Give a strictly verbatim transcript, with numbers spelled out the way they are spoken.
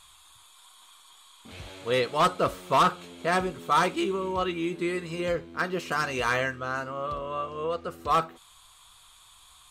Wait, what the fuck? Kevin Feige, what are you doing here? I'm just trying to Iron Man. What the fuck?